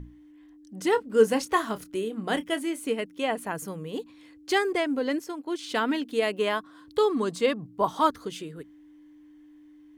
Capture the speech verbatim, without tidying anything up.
जब गुज़श्ता हफ्ते मरकज़े सेहत के असासों में चंद एम्बुलेंसों को शामिल किया गया तो मुझे बहुत खुशी हुई।